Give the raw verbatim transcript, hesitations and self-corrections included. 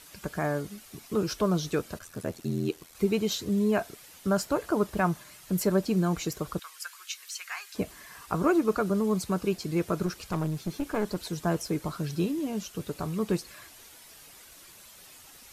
такая, ну и что нас ждет, так сказать. И ты видишь не настолько вот прям консервативное общество, в котором закручены все гайки, а вроде бы как бы, ну вон, смотрите, две подружки там, они хихикают, обсуждают свои похождения, что-то там, ну то есть